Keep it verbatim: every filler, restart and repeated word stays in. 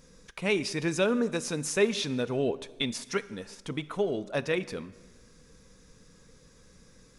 case, it is only the sensation that ought, in strictness, to be called a datum.